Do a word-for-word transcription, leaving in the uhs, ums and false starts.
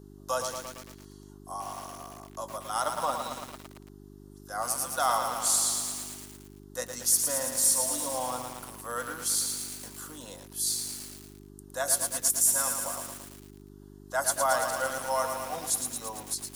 budget uh, of a lot of money, thousands of dollars, that they spend solely on converters and preamps. That's what gets the sound quality. That's why it's very hard for home studios